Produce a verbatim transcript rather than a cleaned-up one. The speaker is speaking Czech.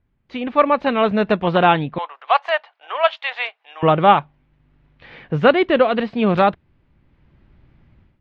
Informace naleznete po zadání kódu dvacet nula čtyři nula dva. Zadejte do adresního řádku